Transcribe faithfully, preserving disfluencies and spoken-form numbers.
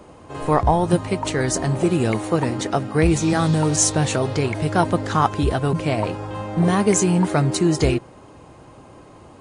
For all the pictures and video footage of Graziano's special day, pick up a copy of OK! Magazine from Tuesday.